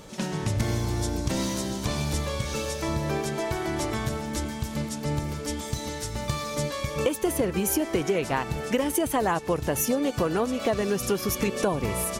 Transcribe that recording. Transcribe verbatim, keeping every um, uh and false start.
Este servicio te llega gracias a la aportación económica de nuestros suscriptores.